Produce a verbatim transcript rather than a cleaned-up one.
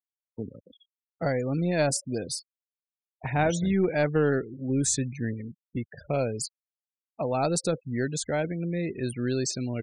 Alright, let me ask this. Have you ever lucid dreamed? Because a lot of the stuff you're describing to me is really similar